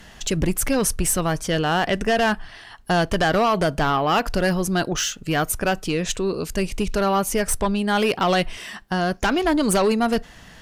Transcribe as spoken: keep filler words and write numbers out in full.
Ešte britského spisovateľa Edgara, teda Roalda Dahla, ktorého sme už viackrát tiež tu v tých, týchto reláciách spomínali, ale tam je na ňom zaujímavé